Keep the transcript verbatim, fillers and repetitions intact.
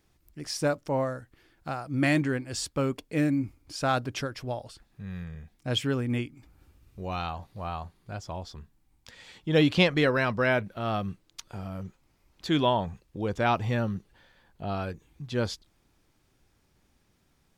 except for uh, Mandarin is spoke inside the church walls. Mm. That's really neat. Wow. Wow. That's awesome. You know, you can't be around Brad um, uh, too long without him uh, just